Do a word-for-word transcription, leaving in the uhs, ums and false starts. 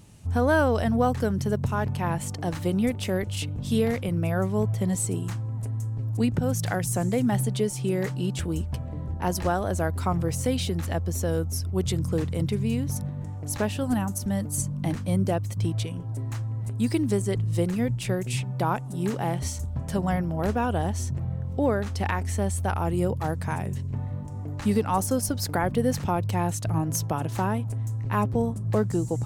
Hello and welcome to the podcast of Vineyard Church here in Maryville, Tennessee. We post our Sunday messages here each week, as well as our Conversations episodes, which include interviews, special announcements, and in-depth teaching. You can visit vineyard church dot U S to learn more about us or to access the audio archive. You can also subscribe to this podcast on Spotify, Apple, or Google